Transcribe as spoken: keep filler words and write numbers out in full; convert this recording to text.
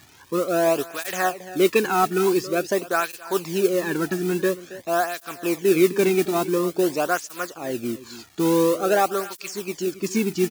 Required है, लेकिन आप लोग इस वेबसाइट पे आके खुद ही एडवर्टाइजमेंट कंप्लीटली रीड करेंगे तो आप लोगों को ज़्यादा समझ आएगी। तो अगर आप लोगों को किसी की चीज़ किसी भी चीज़